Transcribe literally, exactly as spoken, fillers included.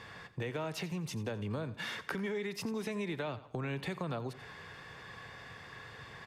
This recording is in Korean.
내가 책임진다님은 금요일이 친구 생일이라 오늘 퇴근하고